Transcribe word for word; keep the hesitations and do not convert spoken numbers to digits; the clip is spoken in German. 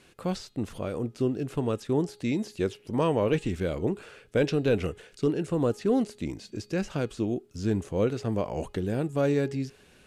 Kostenfrei. Und so ein Informationsdienst, jetzt machen wir richtig Werbung, wenn schon, denn schon. So ein Informationsdienst ist deshalb so sinnvoll, das haben wir auch gelernt, weil ja die